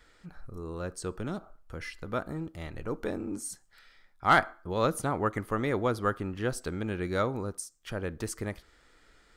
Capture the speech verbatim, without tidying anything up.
Let's open up, push the button, and it opens. All right, well, it's not working for me. It was working just a minute ago. Let's try to disconnect.